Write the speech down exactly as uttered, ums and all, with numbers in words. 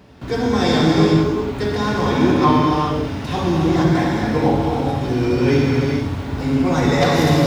ก็ทำไมอ่ะมึงก็กล้าหน่อยลูกเอาถ้ามึงไม่อยากแต่งก็บอกพ่อเอ้ยอายุเท่าไหร่แล้ว